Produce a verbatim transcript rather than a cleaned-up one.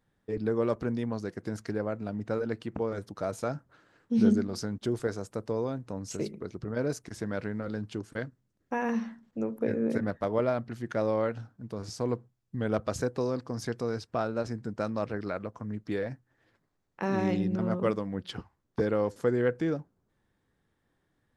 Y luego lo aprendimos de que tienes que llevar la mitad del equipo de tu casa, desde los enchufes hasta todo. Entonces, Sí. pues lo primero es que se me arruinó el enchufe, Ah, no puede eh, se me ser. apagó el amplificador, entonces solo me la pasé todo el concierto de espaldas intentando arreglarlo con mi pie Ay, y no me no. acuerdo mucho, pero fue divertido.